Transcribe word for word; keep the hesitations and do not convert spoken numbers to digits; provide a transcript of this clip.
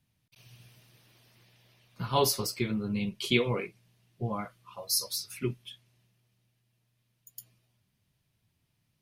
The house was given the name Chiori, or House of the Flute.